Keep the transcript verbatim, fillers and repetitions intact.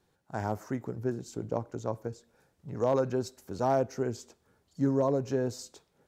I have frequent visits to a doctor's office, neurologist, physiatrist, urologist,